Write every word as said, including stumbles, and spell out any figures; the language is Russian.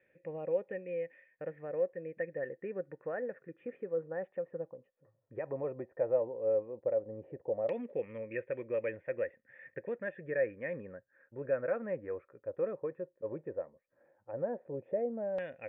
поворотами, разворотами и так далее. Ты вот буквально, включив его, знаешь, чем все закончится. Я бы, может быть, сказал, правда, не ситком, а ромком, но я с тобой глобально согласен. Так вот, наша героиня Амина, благонравная девушка, которая хочет выйти замуж. Она случайно